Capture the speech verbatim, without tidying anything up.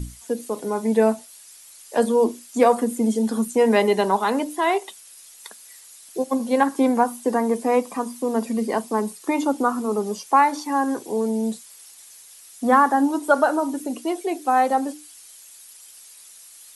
Tipps dort immer wieder. Also die Outfits, die dich interessieren, werden dir dann auch angezeigt. Und je nachdem, was dir dann gefällt, kannst du natürlich erstmal einen Screenshot machen oder so speichern. Und ja, dann wird es aber immer ein bisschen knifflig, weil dann bist